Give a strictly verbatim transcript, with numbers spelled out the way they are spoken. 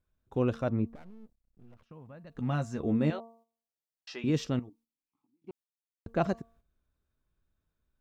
כל אחד מאיתנו לחשוב רגע מה זה אומר שיש לנו לקחת